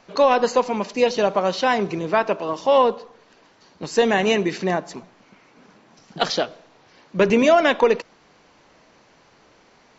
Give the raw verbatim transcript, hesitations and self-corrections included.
כה עד הסוף המפתיע של הפרשה עם גניבת הפרחות, נושא מעניין בפני עצמו. עכשיו, בדמיון הקולקטיבי,